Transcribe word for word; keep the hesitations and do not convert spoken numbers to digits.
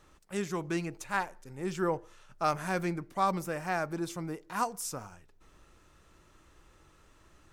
Israel being attacked and Israel um, having the problems they have. It is from the outside.